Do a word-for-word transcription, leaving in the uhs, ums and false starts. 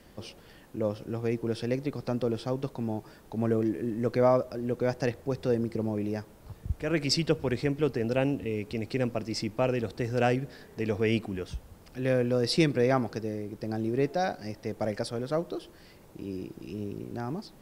Los, los vehículos eléctricos, tanto los autos como, como lo, lo, que va, lo que va a estar expuesto de micromovilidad. ¿Qué requisitos, por ejemplo, tendrán eh, quienes quieran participar de los test drive de los vehículos? Lo, lo de siempre, digamos, que, te, que tengan libreta este, para el caso de los autos y, y nada más.